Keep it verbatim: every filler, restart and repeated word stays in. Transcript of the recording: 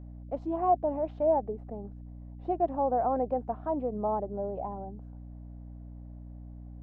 If she had but her share of these things, she could hold her own against a hundred Maud and Lily Allens.